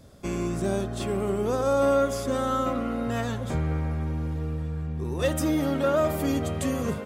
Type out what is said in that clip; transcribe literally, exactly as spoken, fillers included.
That your awesomeness, what do you love it to do?